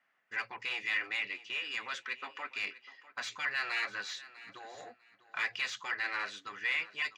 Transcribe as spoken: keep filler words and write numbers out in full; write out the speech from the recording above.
Já coloquei em vermelho aqui e eu vou explicar o porquê. As coordenadas do U, aqui as coordenadas do V e aqui